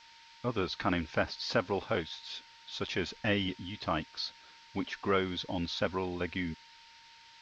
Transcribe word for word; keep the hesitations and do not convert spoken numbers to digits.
Others can infest several hosts, such as A. euteiches, which grows on several legumes.